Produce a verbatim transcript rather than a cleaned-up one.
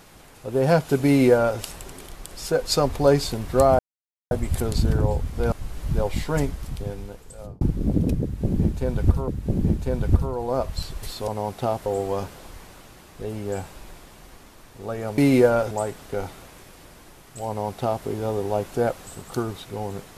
They have to be uh, set someplace and dry because they'll they'll they'll shrink and uh, they tend to curl they tend to curl up. So on top of uh, they uh, lay them be uh, like uh, one on top of the other like that with the curves going